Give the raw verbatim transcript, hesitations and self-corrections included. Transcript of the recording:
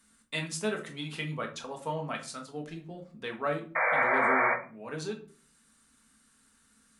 And instead of communicating by telephone like sensible people, they write and deliver, what is it?